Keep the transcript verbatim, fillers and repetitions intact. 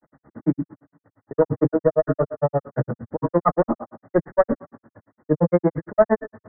এবং এবং এই